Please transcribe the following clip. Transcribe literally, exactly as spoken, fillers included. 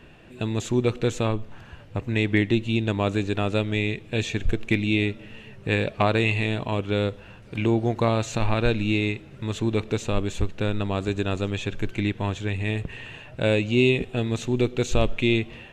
मसूद अख्तर साहब अपने बेटे की नमाज जनाजा में शिरकत के लिए आ रहे हैं और लोगों का सहारा लिए मसूद अख्तर साहब इस वक्त नमाज जनाजा में शिरकत के लिए पहुंच रहे हैं। ये मसूद अख्तर साहब के